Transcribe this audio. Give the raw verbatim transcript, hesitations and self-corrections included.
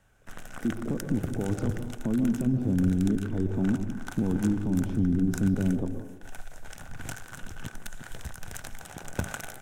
舌骨肉果汁可以增強免疫系統和預防傳染性病毒。